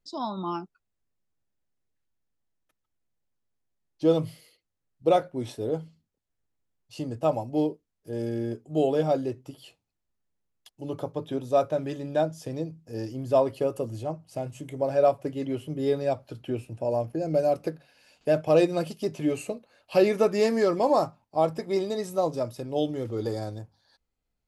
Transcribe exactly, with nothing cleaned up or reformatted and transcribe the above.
olmak. Canım, bırak bu işleri. Şimdi tamam, bu e, bu olayı hallettik. Bunu kapatıyoruz. Zaten Belin'den senin e, imzalı kağıt alacağım. Sen çünkü bana her hafta geliyorsun, bir yerini yaptırtıyorsun falan filan. Ben artık yani parayı da nakit getiriyorsun. Hayır da diyemiyorum ama artık Belin'den izin alacağım senin. Olmuyor böyle yani.